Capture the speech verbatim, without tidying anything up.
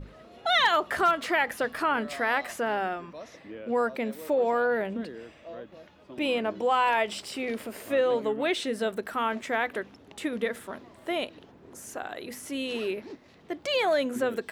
Well, contracts are contracts. Um, working for and being obliged to fulfill the wishes of the contract are two different things. Uh, you see, the dealings of the